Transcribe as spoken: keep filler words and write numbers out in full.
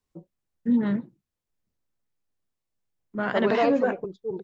ما طب انا وايه رايك في ام بحب كلثوم؟